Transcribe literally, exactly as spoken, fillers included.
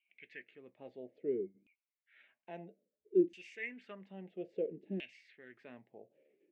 particular puzzle through. And it's the same sometimes with certain tests, for example.